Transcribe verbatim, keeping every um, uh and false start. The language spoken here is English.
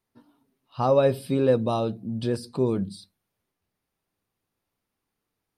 How I feel about dress codes.